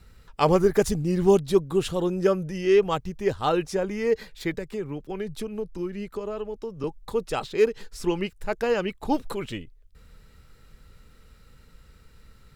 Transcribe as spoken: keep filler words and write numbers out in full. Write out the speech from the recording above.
আমাদের কাছে নির্ভরযোগ্য সরঞ্জাম দিয়ে মাটিতে হাল চালিয়ে সেটাকে রোপণের জন্য তৈরি করার মতো দক্ষ চাষের শ্রমিক থাকায় আমি খুব খুশি।